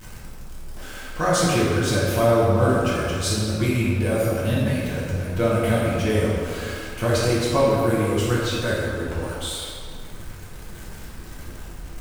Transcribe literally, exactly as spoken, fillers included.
Prosecutors had filed murder charges in the beating death of an inmate at the McDonough County Jail. Tri-State's Public Radio's Rich Becker reports.